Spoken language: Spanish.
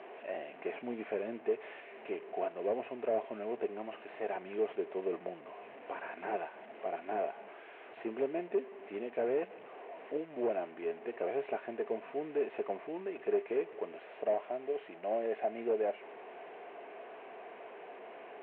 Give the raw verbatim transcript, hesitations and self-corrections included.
eh, que es muy diferente que cuando vamos a un trabajo nuevo tengamos que ser amigos de todo el mundo. Para nada, para nada. Simplemente tiene que haber un buen ambiente, que a veces la gente confunde, se confunde y cree que cuando estás trabajando, si no eres amigo de